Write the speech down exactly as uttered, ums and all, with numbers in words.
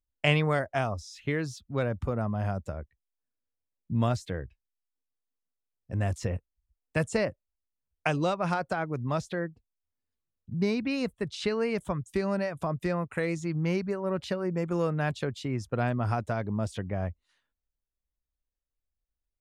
anywhere else. Here's what I put on my hot dog. Mustard. And that's it. That's it. I love a hot dog with mustard. Maybe if the chili, if I'm feeling it, if I'm feeling crazy, maybe a little chili, maybe a little nacho cheese, but I'm a hot dog and mustard guy.